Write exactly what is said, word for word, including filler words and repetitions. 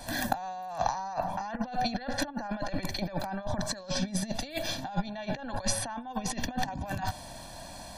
არ ვაპირებთ რომ დამატებით კიდევ განვახორციელოთ ვიზიტი, ვინაიდან უკვე სამა ვიზიტმა დაგვანახა